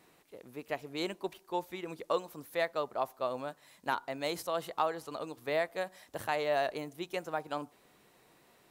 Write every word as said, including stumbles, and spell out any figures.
krijg je weer een kopje koffie, dan moet je ook nog van de verkoper afkomen. Nou, en meestal als je ouders dan ook nog werken, dan ga je in het weekend, dan maak je dan